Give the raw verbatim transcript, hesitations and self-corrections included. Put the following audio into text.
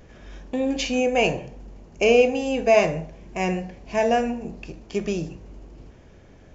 Ng Chee Meng, Amy Van and Helen Gilbey